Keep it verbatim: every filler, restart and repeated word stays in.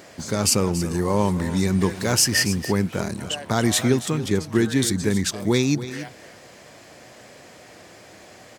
casa donde llevaban viviendo casi cincuenta años. Paris Hilton, Jeff Bridges y Dennis Quaid